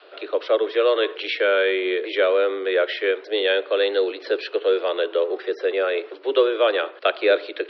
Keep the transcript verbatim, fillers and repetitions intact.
Takich obszarów zielonych dzisiaj widziałem, jak się zmieniają kolejne ulice przygotowywane do uchwycenia i zbudowywania takiej architektury.